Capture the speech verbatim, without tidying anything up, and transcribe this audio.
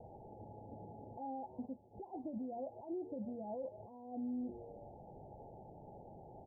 uh, just get a video, any video, um,